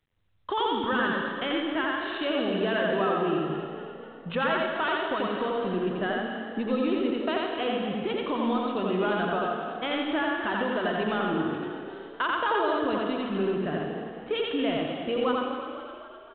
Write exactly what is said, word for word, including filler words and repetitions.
Come branch enter Shehu Yaradua way. Drive five point four kilometers. You go use the first exit take comot from the roundabout. Enter Kado Galadima road. After one point three kilometers, take left. They walk